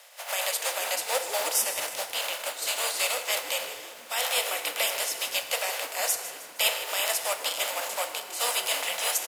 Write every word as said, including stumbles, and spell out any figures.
minus two minus four over seven, fourteen into zero, zero and ten. While we are multiplying this, we get the value as ten minus forty and one hundred forty. So we can reduce